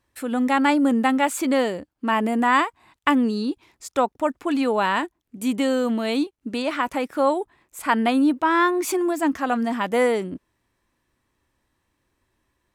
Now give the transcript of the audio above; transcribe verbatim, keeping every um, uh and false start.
थुलुंगानाय मोनदांगासिनो मानोना आंनि स्ट'क प'र्टफ'लिय'आ दिदोमै बे हाथाइखौ सान्नायनि बांसिन मोजां खालामनो हादों।